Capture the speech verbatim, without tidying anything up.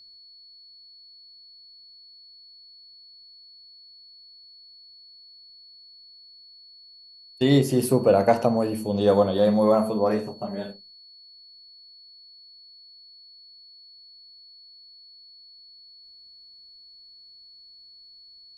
Sí, sí, súper, acá está muy difundido, bueno, y hay muy buenos futbolistas también.